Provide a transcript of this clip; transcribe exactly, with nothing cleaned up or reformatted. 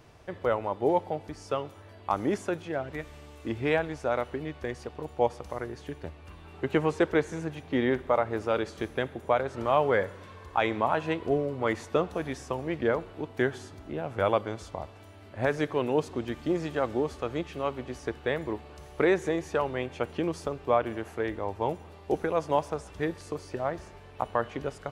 É uma boa confissão, a missa diária e realizar a penitência proposta para este tempo. E o que você precisa adquirir para rezar este tempo quaresmal é a imagem ou uma estampa de São Miguel, o terço e a vela abençoada. Reze conosco de quinze de agosto a vinte e nove de setembro, presencialmente aqui no Santuário de Frei Galvão ou pelas nossas redes sociais a partir das